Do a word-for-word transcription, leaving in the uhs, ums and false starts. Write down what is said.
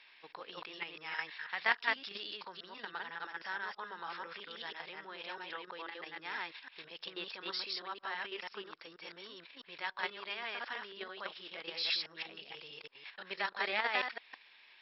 mirongo iri na inyanya athaki ikumi na magana matano kuma mabũrũri igana rĩmwe rĩa mĩrongo ĩna na inyanya nĩmekinyĩtie mũciĩ wa Paris kũnyita itemi mĩthako-inĩ ya F A yo kwa ihinda rĩa ciumia igĩrĩ. Mĩthako ya